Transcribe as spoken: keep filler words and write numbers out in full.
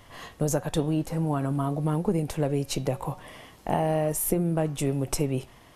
noza katubuyitemu wano mangu mangu then tulabe ekiddako uh, Simba Jwe Mutebi